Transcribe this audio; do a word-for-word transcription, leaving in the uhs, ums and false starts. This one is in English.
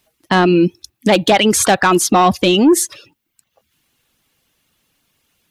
um, like getting stuck on small things.